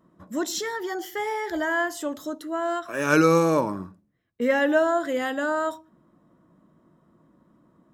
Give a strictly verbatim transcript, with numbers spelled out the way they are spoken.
Votre chien vient de faire, là, sur le trottoir. Et alors ? Et alors, et alors ?